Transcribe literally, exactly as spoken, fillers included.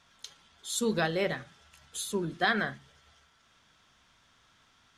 su galera. ¡ sultana!